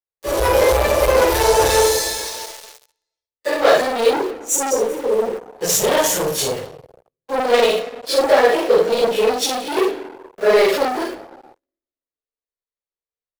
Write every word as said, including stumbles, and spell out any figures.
根本他连自负rất sâu chịu. Hôm nay chúng ta tiếp tục nghiên cứu chi tiết về phương thức